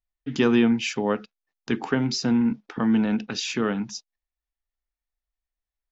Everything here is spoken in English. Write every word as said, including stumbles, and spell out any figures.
Gilliam Short, The Crimson Permanent Assurance.